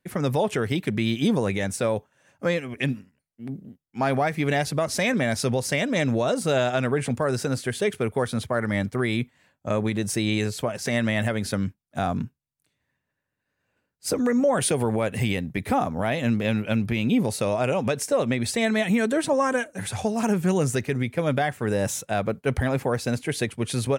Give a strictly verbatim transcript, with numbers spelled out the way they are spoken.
from the Vulture, he could be evil again. So, I mean, and my wife even asked about Sandman. I said, well, Sandman was uh, an original part of the Sinister Six, but of course in Spider-Man three, uh, we did see Sandman having some um, some remorse over what he had become, right, and, and and being evil. So I don't know, but still, maybe Sandman. You know, there's a lot of there's a whole lot of villains that could be coming back for this, uh, but apparently for a Sinister Six, which is what